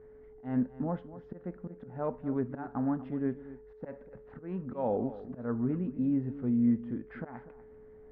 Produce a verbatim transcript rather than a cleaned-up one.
And more specifically, to help you with that, I want you to set three goals that are really easy for you to track.